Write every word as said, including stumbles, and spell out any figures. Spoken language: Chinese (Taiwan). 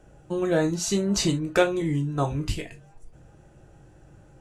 农人辛勤耕耘农田。